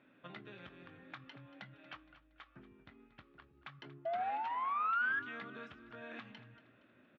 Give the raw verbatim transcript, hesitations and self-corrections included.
You this pain.